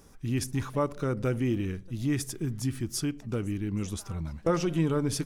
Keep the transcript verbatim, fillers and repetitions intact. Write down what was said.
Есть нехватка доверия, есть дефицит доверия между сторонами. Также генеральный секретарь